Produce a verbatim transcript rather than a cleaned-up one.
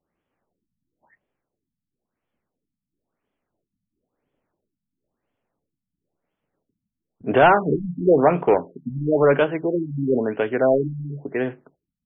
Ya, los bancos. Por acá se quiere, la mensajera, si quieres